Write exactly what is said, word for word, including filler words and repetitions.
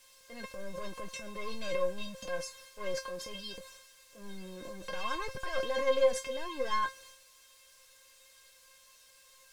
tener como un buen colchón de dinero mientras puedes conseguir un, un trabajo, pero la realidad es que la vida